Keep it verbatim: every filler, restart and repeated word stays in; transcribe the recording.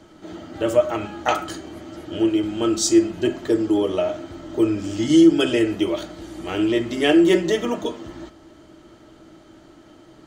dafa am àq mu ni man seen dëkkandoo laa kon lii ma leen di wax maa ngi leen di ñaan ngeen déglu ko